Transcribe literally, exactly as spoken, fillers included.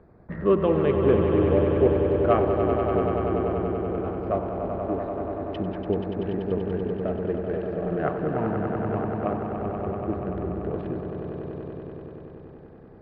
Tot domnule Clercu a fost cazul lansat la cursă, cinci posturi și s-au prezentat trei persoane. Acum am lansat un concurs pentru un post